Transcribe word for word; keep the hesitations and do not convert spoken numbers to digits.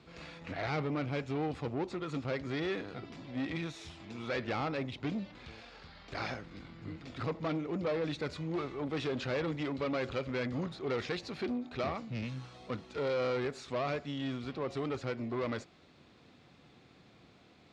Naja, wenn man halt so verwurzelt ist in Falkensee, wie ich es seit Jahren eigentlich bin, da kommt man unweigerlich dazu, irgendwelche Entscheidungen, die irgendwann mal getroffen werden, gut oder schlecht zu finden, klar. Mhm. Und äh, jetzt war halt die Situation, dass halt ein Bürgermeister